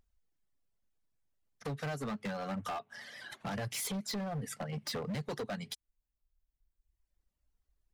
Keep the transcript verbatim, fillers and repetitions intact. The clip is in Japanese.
エクトプラズマっていうのはなんか、あれは寄生虫なんですかね、一応。猫とかに